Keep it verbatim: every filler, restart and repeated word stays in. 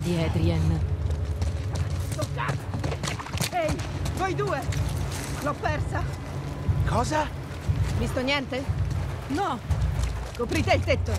di Adrien. Toccato! Ehi, voi due! L'ho persa! Cosa? Visto niente? No! Coprite il tetto!